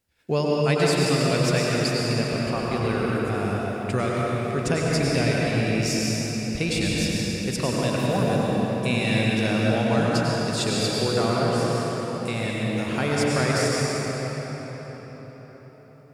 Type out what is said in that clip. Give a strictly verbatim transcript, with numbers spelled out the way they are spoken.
Well, I just was on the website and I was looking up a popular uh, drug for type two diabetes patients. It's called metformin, and uh, Walmart, it shows four dollars, and the highest price